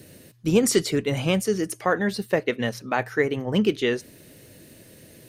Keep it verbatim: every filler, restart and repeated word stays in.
The Institute enhances its partners' effectiveness by creating linkages